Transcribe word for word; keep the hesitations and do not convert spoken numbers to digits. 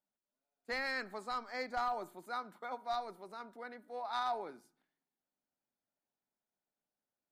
ten, for some eight hours, for some twelve hours, for some twenty-four hours.